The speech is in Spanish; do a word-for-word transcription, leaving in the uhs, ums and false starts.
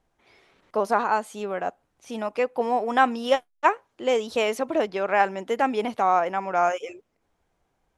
cosas así, ¿verdad? Sino que como una amiga le dije eso, pero yo realmente también estaba enamorada de él.